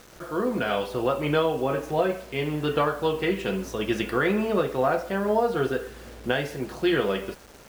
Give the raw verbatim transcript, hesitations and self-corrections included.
room now, so let me know what it's like in the dark locations. Like, is it grainy like the last camera was, or is it nice and clear like the